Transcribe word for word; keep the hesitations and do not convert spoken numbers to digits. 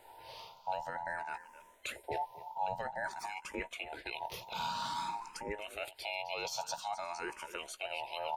Over more than over more than twenty years. twenty fifteen, yes, it's a photo of the film screen here.